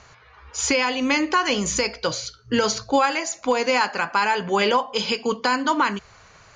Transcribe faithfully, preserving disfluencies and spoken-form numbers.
Se alimenta de insectos, los cuales puede atrapar al vuelo ejecutando maniobras